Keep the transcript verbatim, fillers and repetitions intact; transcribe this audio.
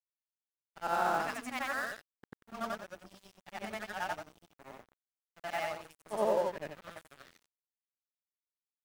Uh, kasi never, oh, okay.